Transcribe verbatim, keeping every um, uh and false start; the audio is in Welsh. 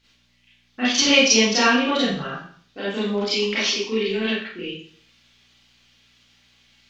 Mae'r teledu yn dal i fod yma fel fy mod i'n gallu gwylio rygbi.